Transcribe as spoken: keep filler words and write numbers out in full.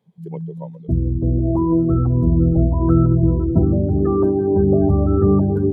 è molto comodo.